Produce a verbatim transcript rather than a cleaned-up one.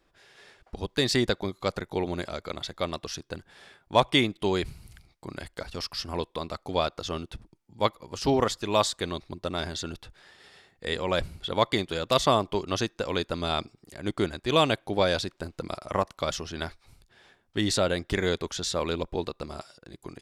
puhuttiin siitä, kuinka Katri Kulmunin aikana se kannatus sitten vakiintui, kun ehkä joskus on haluttu antaa kuva, että se on nyt va- suuresti laskenut, mutta näinhän se nyt ei ole. Se vakiintui ja tasaantui. No sitten oli tämä nykyinen tilannekuva ja sitten tämä ratkaisu siinä viisaiden kirjoituksessa oli lopulta tämä niin kuin